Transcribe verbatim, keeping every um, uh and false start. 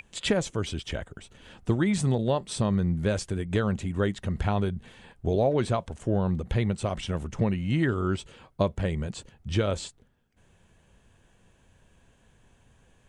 It's chess versus checkers. The reason the lump sum invested at guaranteed rates compounded will always outperform the payments option over twenty years of payments just